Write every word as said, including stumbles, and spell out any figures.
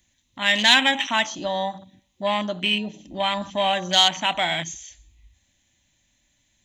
I never touch you. Won't be one for the suburbs.